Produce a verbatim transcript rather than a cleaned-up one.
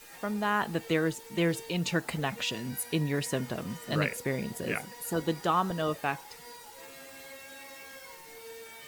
from that, that there's there's interconnections in your symptoms and right. experiences. Yeah. So the domino effect